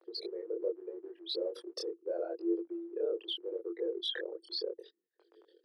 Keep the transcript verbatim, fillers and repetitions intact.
Just a man that loved the neighbors himself would take that idea to be, oh, just whatever goes, kind of like you said.